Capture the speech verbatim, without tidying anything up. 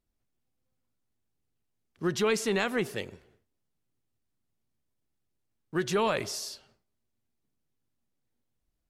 Rejoice in everything. Rejoice.